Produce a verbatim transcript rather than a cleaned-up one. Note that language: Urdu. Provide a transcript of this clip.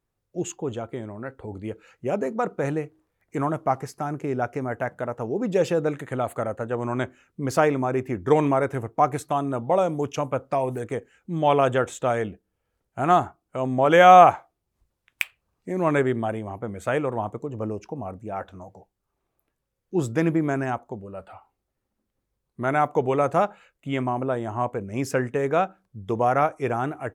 اس کو جا کے انہوں نے ٹھوک دیا. یاد ایک بار پہلے انہوں نے پاکستان کے علاقے میں اٹیک کرا تھا, وہ بھی جیش عدل کے خلاف کرا تھا, جب انہوں نے میسائل ماری تھی, ڈرون مارے تھے, پھر پاکستان نے بڑے مچھوں پہ تاؤ دے کے مولا جٹ سٹائل, ہے نا, مولیا, انہوں نے بھی ماری وہاں پہ میسائل اور وہاں پہ کچھ بلوچ کو مار دیا, آٹھ نو کو. اس دن بھی میں نے آپ کو بولا تھا میں نے آپ کو بولا تھا کہ یہ معاملہ یہاں پہ نہیں سلٹے گا, دوبارہ ایران